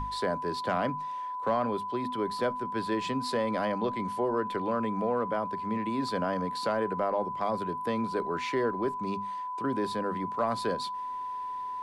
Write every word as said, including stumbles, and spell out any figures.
At this time, Cron was pleased to accept the position, saying, "I am looking forward to learning more about the communities, and I am excited about all the positive things that were shared with me through this interview process."